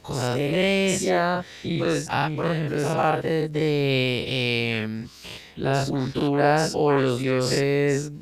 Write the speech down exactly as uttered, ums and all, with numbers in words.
cosas de Grecia, y pues a mí, por ejemplo, esa parte de eh, las culturas o los dioses